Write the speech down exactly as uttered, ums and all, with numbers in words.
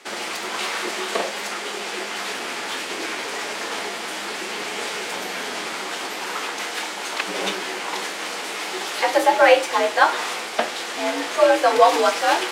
Have to separate kind of and pour the warm water